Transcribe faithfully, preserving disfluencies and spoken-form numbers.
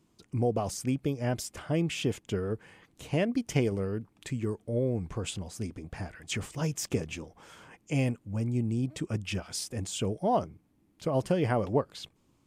Mobile sleeping app's time shifter can be tailored to your own personal sleeping patterns, your flight schedule, and when you need to adjust, and so on. So I'll tell you how it works.